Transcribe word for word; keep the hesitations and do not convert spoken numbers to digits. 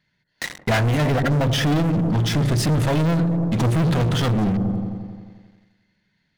يعني ايه يا جدعان ماتشين ماتشين في السيمي فاينل يكون فيهم تلتاشر جول؟